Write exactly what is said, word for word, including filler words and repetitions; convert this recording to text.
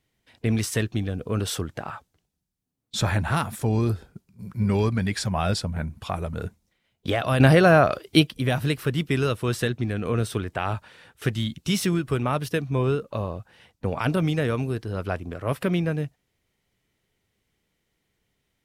nemlig saltminerne under Soledar. Så han har fået noget, men ikke så meget, som han praler med. Ja, og han har heller ikke, i hvert fald ikke for de billeder, fået saltminerne under Soledar, fordi de ser ud på en meget bestemt måde, og nogle andre miner i området, der hedder Vladimirovka-minerne,